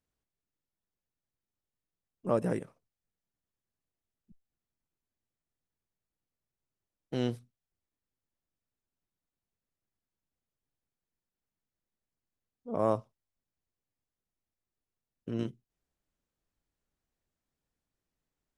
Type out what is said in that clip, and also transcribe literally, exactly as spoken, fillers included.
اه دي حقيقة. امم. اه. امم.